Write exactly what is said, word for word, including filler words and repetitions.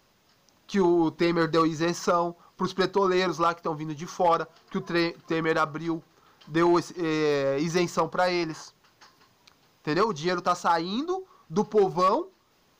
que o Temer deu isenção para os petroleiros lá que estão vindo de fora, que o Temer abriu, deu é, isenção para eles. Entendeu? O dinheiro está saindo do povão